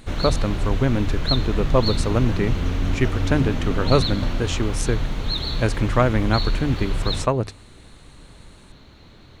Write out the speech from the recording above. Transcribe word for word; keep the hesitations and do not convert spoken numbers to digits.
custom for women to come to the public solemnity, she pretended to her husband that she was sick, as contriving an opportunity for solitude.